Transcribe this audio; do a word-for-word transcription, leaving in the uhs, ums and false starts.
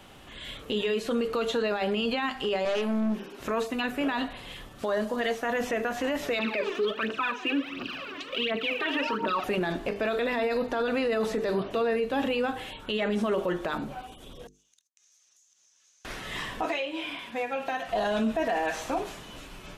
Y yo hice un bizcocho de vainilla y ahí hay un frosting al final. Pueden coger esa receta si desean, que es súper fácil. Y aquí está el resultado final. Espero que les haya gustado el video. Si te gustó, dedito arriba y ya mismo lo cortamos. Ok, voy a cortar el helado en pedazos.